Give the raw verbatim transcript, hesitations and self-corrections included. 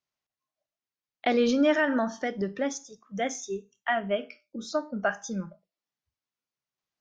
Elle est généralement faite de plastique ou d'acier, avec ou sans compartiment.